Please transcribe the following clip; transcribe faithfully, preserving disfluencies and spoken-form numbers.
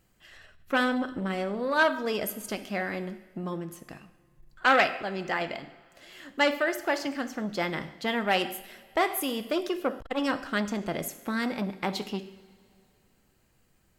from my lovely assistant Karen moments ago. All right, let me dive in. My first question comes from Jenna. Jenna writes, Betsy, thank you for putting out content that is fun and educational.